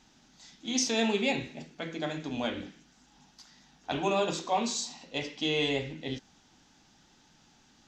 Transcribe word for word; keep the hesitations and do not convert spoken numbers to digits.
Y se ve muy bien, es prácticamente un mueble. Algunos de los cons es que el